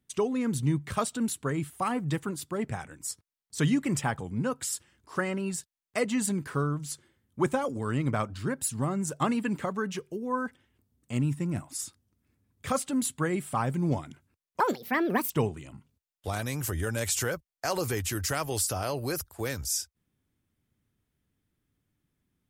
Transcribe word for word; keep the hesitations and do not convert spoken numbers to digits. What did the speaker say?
Rust-Oleum's new Custom Spray five different spray patterns, so you can tackle nooks, crannies, edges, and curves without worrying about drips, runs, uneven coverage, or anything else. Custom Spray five in one. Only from Rust-Oleum. Planning for your next trip? Elevate your travel style with Quince.